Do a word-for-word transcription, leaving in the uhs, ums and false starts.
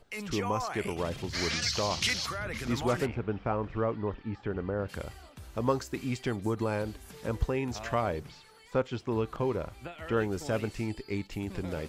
Enjoy. To a musket or rifle's wooden stock. These weapons have been found throughout northeastern America, amongst the eastern woodland and plains tribes, such as the Lakota, during the seventeenth, eighteenth, and nineteenth